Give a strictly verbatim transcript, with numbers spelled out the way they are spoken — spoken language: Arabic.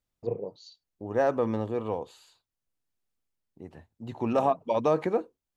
غير راس. ورقبة من غير راس. ايه ده؟ دي كلها على بعضها كده؟